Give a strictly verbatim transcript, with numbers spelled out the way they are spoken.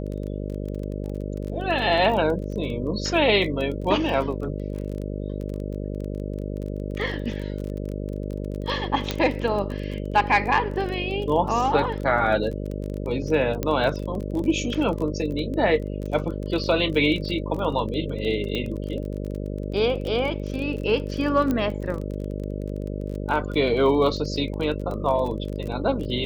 É, assim, não sei, mas vou nela. Acertou. Tá cagado também, hein? Nossa, oh. cara. Pois é. Não, essa foi um puro chute mesmo, que eu não sei nem ideia. É porque eu só lembrei de... Como é o nome mesmo? É ele o quê? E, eti, etilômetro. Ah, porque eu associei com etanol. Tipo, tem nada a ver.